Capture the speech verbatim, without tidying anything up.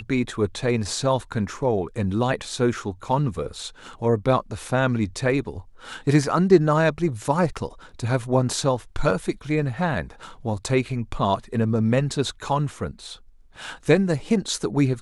be to attain self-control in light social converse or about the family table, it is undeniably vital to have oneself perfectly in hand while taking part in a momentous conference. Then the hints that we have